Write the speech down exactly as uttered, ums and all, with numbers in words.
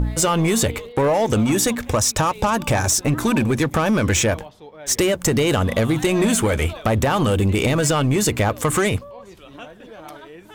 Amazon Music, or all the music plus top podcasts included with your Prime membership. Stay up to date on everything newsworthy by downloading the Amazon Music app for free.